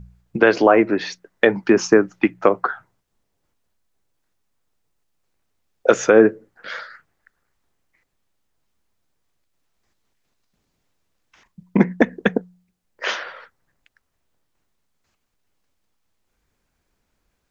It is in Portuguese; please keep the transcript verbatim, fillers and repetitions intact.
das lives N P C do TikTok. A sério.